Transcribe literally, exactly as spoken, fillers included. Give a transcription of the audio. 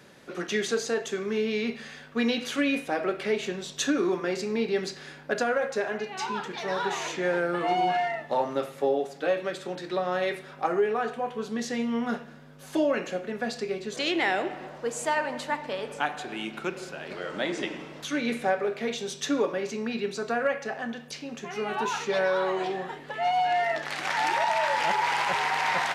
The producer said to me, we need three fab locations, two amazing mediums, a director and a team to drive the show. On the fourth day of Most Haunted Live, I realised what was missing. Four intrepid investigators. Do you know? We're so intrepid. Actually, you could say we're amazing. Three fab locations, two amazing mediums, a director and a team to drive the show.